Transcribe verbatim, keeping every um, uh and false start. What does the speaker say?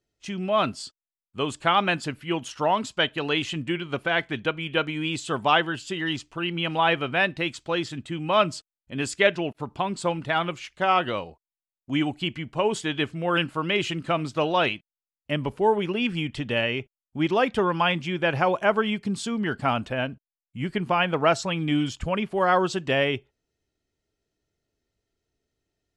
two months. Those comments have fueled strong speculation due to the fact that W W E's Survivor Series Premium Live event takes place in two months and is scheduled for Punk's hometown of Chicago. We will keep you posted if more information comes to light. And before we leave you today, we'd like to remind you that however you consume your content, you can find the wrestling news twenty-four hours a day